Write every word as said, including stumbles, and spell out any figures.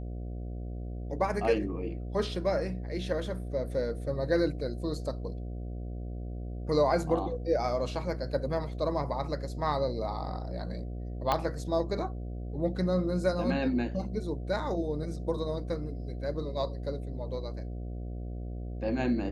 وبعد كده ايوه ايوه. خش بقى ايه، عيش يا باشا في في, في مجال الت- الفول ستاك برضه. ولو عايز برضه اه ايه ارشح لك اكاديميه محترمه، هبعت لك اسمها على ال- يعني هبعت لك اسمها وكده. وممكن ننزل انا وانت تمام ماشي. نحجز وبتاع، وننزل برضه انا وانت نتقابل ونقعد نتكلم في الموضوع ده تاني. تمام ماشي.